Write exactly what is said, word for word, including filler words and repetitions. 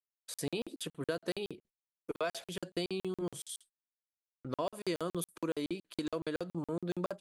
Sim, tipo, já tem. Eu acho que já tem uns nove anos por aí que ele é o melhor do mundo imbatível.